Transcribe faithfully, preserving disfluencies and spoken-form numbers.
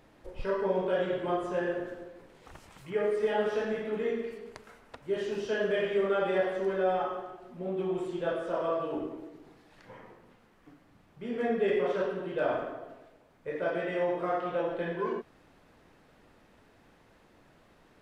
Txoko-ontarik joan zen, bihotzean senditurik, Jesusen berri ona behartzuela mundu guzirat zabaldu. Bi mende pasatu dira, eta bere obrak irauten du.